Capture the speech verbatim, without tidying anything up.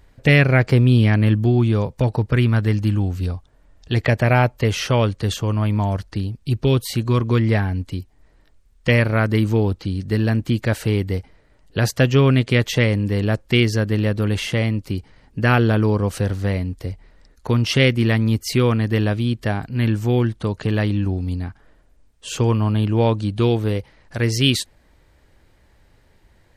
terra che mia nel buio poco prima del diluvio. Le cataratte sciolte sono ai morti, i pozzi gorgoglianti. Terra dei voti, dell'antica fede, la stagione che accende l'attesa delle adolescenti dalla loro fervente. Concedi l'agnizione della vita nel volto che la illumina. Sono nei luoghi dove resisto